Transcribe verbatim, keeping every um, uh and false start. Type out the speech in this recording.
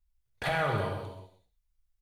parallel,